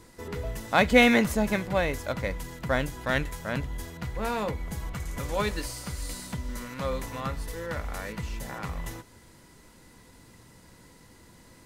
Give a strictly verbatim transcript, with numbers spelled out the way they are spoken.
I came in second place. Okay, friend, friend, friend. Whoa. Avoid the smoke monster. I shall.